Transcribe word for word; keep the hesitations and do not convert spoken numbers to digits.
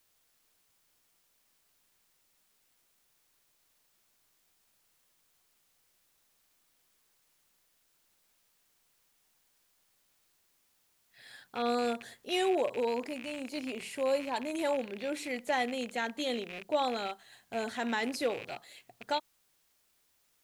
嗯，因为我我可以跟你具体说一下，那天我们就是在那家店里面逛了，呃，还蛮久的。